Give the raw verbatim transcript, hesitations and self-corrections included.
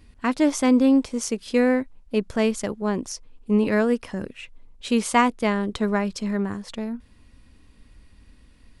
After ascending to secure a place at once in the early coach, she sat down to write to her master.